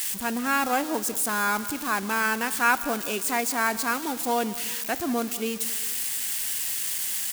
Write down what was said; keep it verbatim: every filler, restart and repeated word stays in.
สองพันห้าร้อยหกสิบสามที่ผ่านมานะคะพลเอกชัยชาญช้างมงคลรัฐมนตรี